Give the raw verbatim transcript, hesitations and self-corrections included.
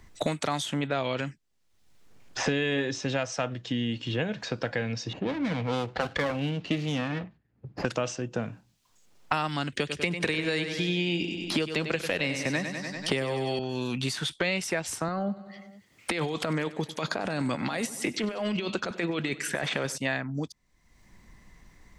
encontrar um filme da hora. Você já sabe que, que gênero que você tá querendo assistir? Ou qualquer um que vier, você tá aceitando? Ah, mano, pior que tem três aí que, que eu tenho preferência, né? Que é o de suspense, ação, terror também eu curto pra caramba. Mas se tiver um de outra categoria que você achava assim, ah, é muito